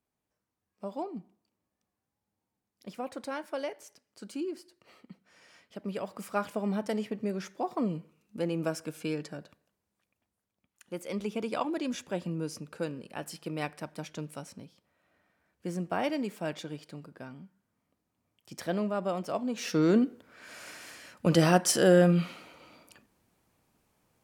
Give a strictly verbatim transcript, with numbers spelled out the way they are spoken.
Warum? Ich war total verletzt, zutiefst. Ich habe mich auch gefragt, warum hat er nicht mit mir gesprochen, wenn ihm was gefehlt hat. Letztendlich hätte ich auch mit ihm sprechen müssen können, als ich gemerkt habe, da stimmt was nicht. Wir sind beide in die falsche Richtung gegangen. Die Trennung war bei uns auch nicht schön. Und er hat ähm,